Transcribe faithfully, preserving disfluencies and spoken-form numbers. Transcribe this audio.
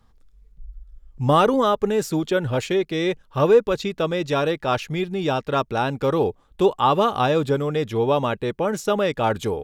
મારું આપને સૂચન હશે કે હવે પછી તમે જ્યારે કાશ્મીરની યાત્રા પ્લાન કરો તો આવા આયોજનોને જોવા માટે પણ સમય કાઢજો.